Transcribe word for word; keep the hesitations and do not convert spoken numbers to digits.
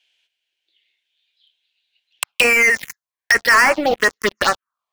is a diagnosis of